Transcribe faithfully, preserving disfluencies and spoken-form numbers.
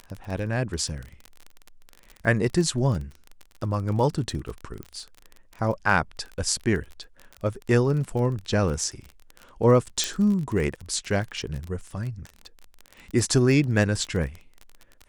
have had an adversary, and it is one, among a multitude of proofs, how apt a spirit of ill-informed jealousy, or of too great abstraction and refinement, is to lead men astray,